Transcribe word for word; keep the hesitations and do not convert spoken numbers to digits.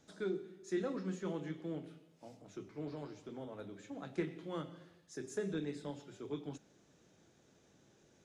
Parce que c'est là où je me suis rendu compte, en, en se plongeant justement dans l'adoption, à quel point cette scène de naissance que se reconstruit